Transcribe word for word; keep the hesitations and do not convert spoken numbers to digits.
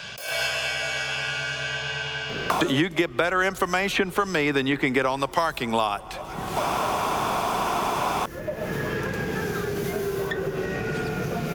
You get better information from me than you can get on the parking lot.